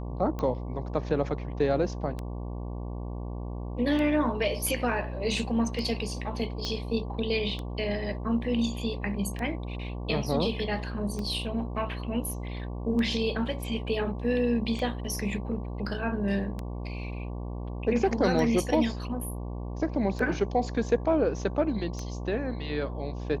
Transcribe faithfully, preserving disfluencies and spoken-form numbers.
D'accord. Donc, tu as fait la faculté à l'Espagne. Non, non, non, ben, tu sais quoi, euh, je commence petit à petit. En fait, j'ai fait collège, euh, un peu lycée en Espagne, et ensuite j'ai Mhm. fait la transition en France, où j'ai, en fait, c'était un peu bizarre parce que du coup, le programme, euh, le programme Exactement, en je Espagne et en pense. France, Exactement. c'est- hein? Je pense que c'est pas, c'est pas le même système et en fait,